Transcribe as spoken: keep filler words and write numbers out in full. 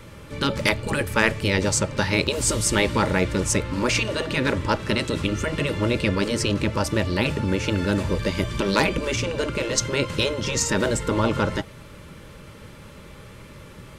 तब accurate fire किया जा सकता है इन सब स्नाइपर राइफल से। मशीन गन की अगर बात करें तो इन्फेंट्री होने की वजह से इनके पास में लाइट मशीन गन होते हैं। तो लाइट मशीन गन के लिस्ट में एन जी सेवन इस्तेमाल करते हैं।